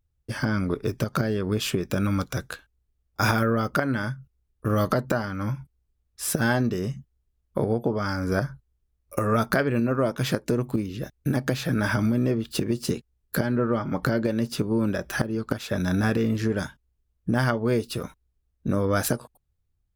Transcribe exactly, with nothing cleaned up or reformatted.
ihango etakaayebwa eshweta n'omutaka. Aha Rwakana, Rwakataano, Sande ogw'okubanza, Orwakabiri n'Orwakashatu orukwija n'akashana hamwe n'ebicu bikye, kandi Orwamukaaga n'Ekibunda tihariyo kashana nari enjura. N'ahabw'ekyo noobaasa